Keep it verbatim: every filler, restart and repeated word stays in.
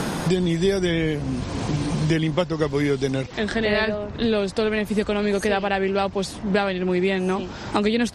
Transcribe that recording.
Ni idea de, del impacto que ha podido tener. En general, los, todo el beneficio económico que sí. da para Bilbao pues va a venir muy bien, ¿no? Sí. Aunque yo no